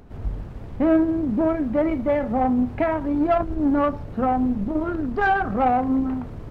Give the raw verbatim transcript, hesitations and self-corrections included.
Un boule de rhum, carillon nostrum, boule de rhum.